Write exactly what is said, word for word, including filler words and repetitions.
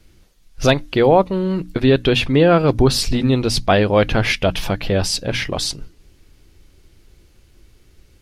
Sankt Georgen wird durch mehrere Buslinien des Bayreuther Stadtverkehrs erschlossen.